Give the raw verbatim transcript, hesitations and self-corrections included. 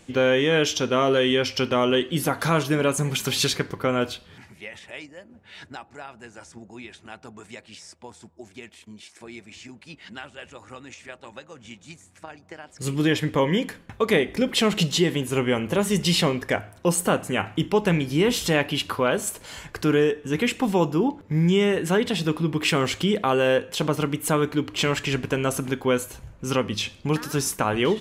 Idę jeszcze dalej, jeszcze dalej i za każdym razem muszę tą ścieżkę pokonać. Wiesz, Aiden, naprawdę zasługujesz na to, by w jakiś sposób uwiecznić twoje wysiłki na rzecz ochrony światowego dziedzictwa literackiego. Zbudujesz mi pomnik? Okej, okay, klub książki dziewięć zrobiony, teraz jest dziesiątka, ostatnia i potem jeszcze jakiś quest, który z jakiegoś powodu nie zalicza się do klubu książki, ale trzeba zrobić cały klub książki, żeby ten następny quest zrobić. Może to coś z talią?